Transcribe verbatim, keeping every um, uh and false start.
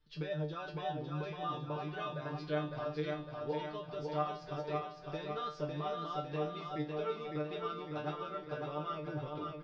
બે હજારમાં મુંબઈમાં બાંદ્રા બેન્ડસ્ટેન્ડ ખાતે વોક ઓફ ધ સ્ટાર્સ ખાતે તેમના સન્માનમાં તેમની પિત્તળની પ્રતિમાનું અનાવરણ કરવામાં આવ્યું હતું.